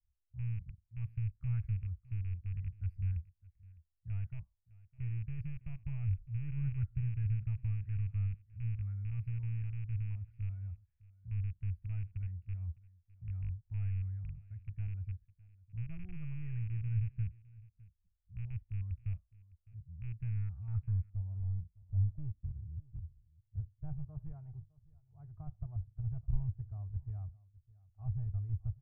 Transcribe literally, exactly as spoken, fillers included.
on Matti kahdeksantoista sivua kuitenkin tässä näin. Ja aika perinteiseen tapaan, niin runikolle perinteiseen tapaan kerrotaan minkälainen ase on ja mitä se maksaa ja on sitten strike strength ja, ja paino ja kaikki tällaiset. On täällä muutama mielenkiintoinen sitten nosto noista, että miten nämä aseet tavallaan tähän kulttuuriin liittyy. Tässä on tosiaan niin kuin aika kattavasti tämmöisiä pronssikautisia aseita listattu